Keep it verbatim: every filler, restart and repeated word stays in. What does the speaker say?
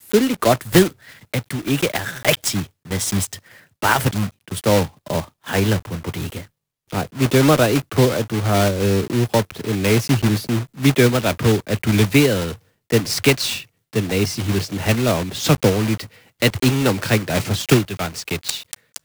selvfølgelig godt ved, at du ikke er rigtig nazist, bare fordi du står og hejler på en bodega. Nej, vi dømmer dig ikke på, at du har øh, udråbt en nazihilsen. Vi dømmer dig på, at du leverede den sketch, den nazihilsen handler om, så dårligt, at ingen omkring dig forstod, det var en sketch.